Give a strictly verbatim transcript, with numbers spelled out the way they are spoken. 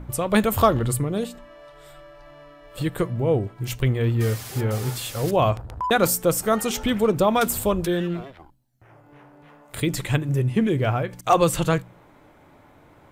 Und zwar aber hinterfragen wir das mal nicht. Wir können... Wow, wir springen ja hier, hier richtig... Aua. Ja, das, das ganze Spiel wurde damals von den Kritikern in den Himmel gehypt. Aber es hat halt